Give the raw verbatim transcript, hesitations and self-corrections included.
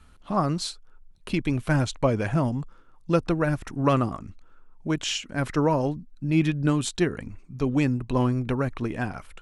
Hans, keeping fast by the helm, let the raft run on, which, after all, needed no steering, the wind blowing directly aft.